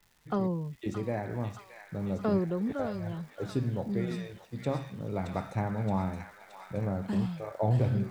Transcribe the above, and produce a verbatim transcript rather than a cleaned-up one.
Ừ, Gì xảy ra, đúng không? Nên là cũng ừ, đúng phải, rồi nhỉ. phải xin một cái Ừm. cái job làm part time ở ngoài để mà cũng À. cho ổn định.